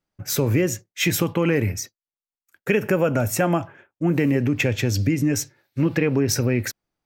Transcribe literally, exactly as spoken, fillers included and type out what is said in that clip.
să o vezi și să o tolerezi. Cred că vă dați seama unde ne duce acest business, nu trebuie să vă explic.